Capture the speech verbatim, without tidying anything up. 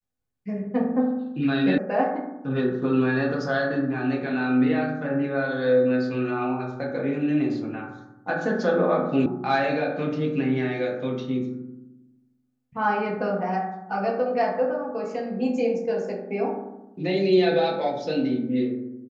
मैंने कैसा है? तो बिल्कुल, मैंने तो शायद इस गाने का नाम भी आज पहली बार अ, मैं सुन रहा हूँ। आज तक कभी हमने नहीं सुना। अच्छा चलो, अब आएगा तो ठीक, नहीं आएगा तो ठीक। हाँ ये तो है। अगर तुम कहते हो तो मैं क्वेश्चन भी चेंज कर सकती हूँ। नहीं नहीं, अब आप ऑप्शन दीजिए।